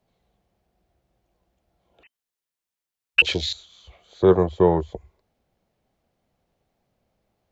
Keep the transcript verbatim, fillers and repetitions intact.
С сырным соусом.